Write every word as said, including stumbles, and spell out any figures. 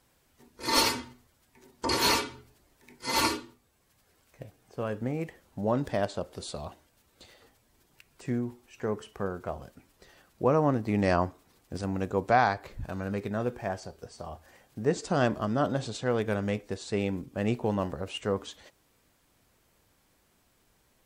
Okay, so I've made one pass up the saw, two strokes per gullet. What I want to do now is I'm going to go back, I'm going to make another pass up the saw. This time I'm not necessarily going to make the same, an equal number of strokes.